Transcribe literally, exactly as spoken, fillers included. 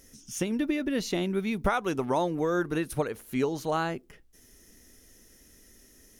seem to be a bit ashamed of you. Probably the wrong word, but it's what it feels like.